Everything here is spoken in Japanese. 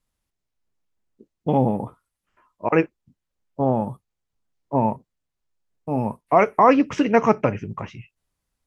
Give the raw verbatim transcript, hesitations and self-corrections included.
うん。あれ、うん。うん。うん。あれ、ああいう薬なかったんですよ、昔。